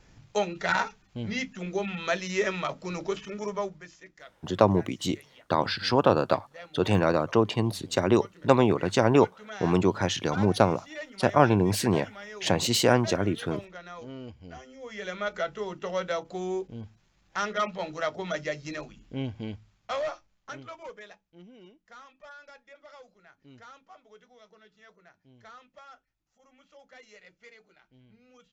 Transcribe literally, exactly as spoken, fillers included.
知道木笔记，道是说到的道。昨天聊到周天子驾六，那么有了驾六，我们就开始聊墓葬了。在二零零四年，陕西西安贾里村，嗯嗯嗯嗯